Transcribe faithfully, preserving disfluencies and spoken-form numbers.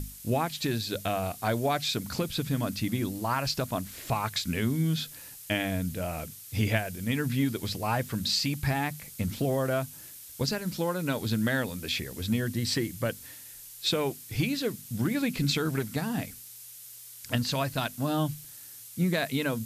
watched his. Uh, I watched some clips of him on T V. A lot of stuff on Fox News, and uh, he had an interview that was live from C PAC in Florida. Was that in Florida? No, it was in Maryland this year. It was near D C. But so he's a really conservative guy, and so I thought, well, you got you know.